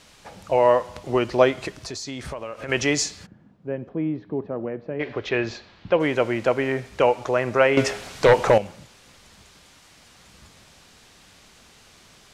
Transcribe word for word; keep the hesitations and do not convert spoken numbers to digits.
or would like to see further images, then please go to our website, which is w w w dot glenbride dot com.